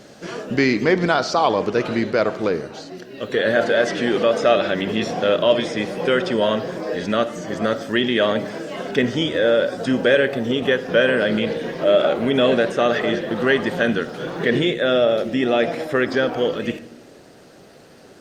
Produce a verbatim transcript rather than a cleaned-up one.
be maybe not Salah, but they can be better players. Okay, I have to ask you about Salah. I mean, he's uh, obviously thirty-one. He's not. He's not really young. Can he uh, do better? Can he get better? I mean, uh, we know that Salah is a great defender. Can he uh, be like, for example, a